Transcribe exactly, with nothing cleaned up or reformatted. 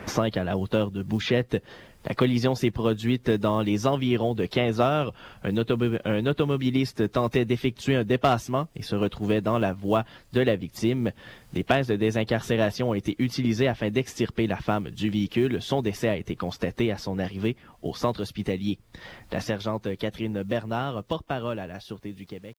cinq à la hauteur de Bouchette. La collision s'est produite dans les environs de quinze heures. Un, automo- un automobiliste tentait d'effectuer un dépassement et se retrouvait dans la voie de la victime. Des pinces de désincarcération ont été utilisées afin d'extirper la femme du véhicule. Son décès a été constaté à son arrivée au centre hospitalier. La sergente Catherine Bernard, porte-parole à la Sûreté du Québec.